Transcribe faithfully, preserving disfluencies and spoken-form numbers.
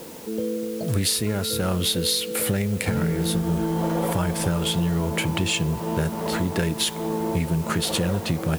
We see ourselves as flame carriers of a five thousand year old tradition that predates even Christianity by